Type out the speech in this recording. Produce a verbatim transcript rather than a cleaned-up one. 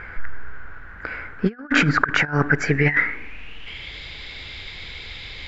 Я очень скучала по тебе.